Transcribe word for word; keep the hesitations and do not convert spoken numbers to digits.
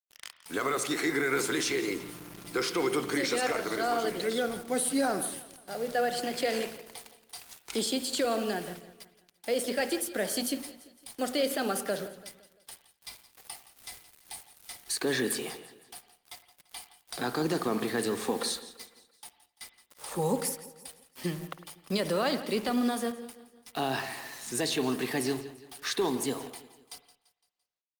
Для воровских игр и развлечений. Да что вы тут, Гриша, с картами разложили? Да я, ну, пасьянс. А вы, товарищ начальник, ищите, что вам надо. А если хотите, спросите. Может, я и сама скажу. Скажите, а когда к вам приходил Фокс? Фокс? Хм. Не, два или три тому назад. А зачем он приходил? Что он делал?